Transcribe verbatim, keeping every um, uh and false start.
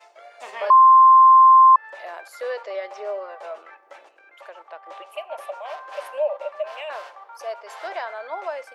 Все это я делаю, скажем так, интуитивно, сама. То есть, ну, для меня вся эта история, она новая.